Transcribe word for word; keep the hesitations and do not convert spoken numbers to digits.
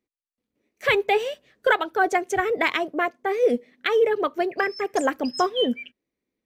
Khanh tế, có bằng coi chàng trán đại anh bát tư, ai ra một vinh ban tay cần là cầm bông.